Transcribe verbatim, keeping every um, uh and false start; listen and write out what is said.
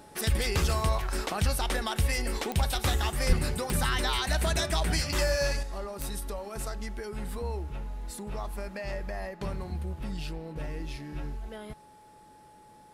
C'est pigeon, un jour ça fait mal fin, ou pas ça fait café, donc ça y a, les fois de campiller. Alors sister, ouais ça qui peut rivaux, souvent fait bébé, bon homme pour pigeon, ben je.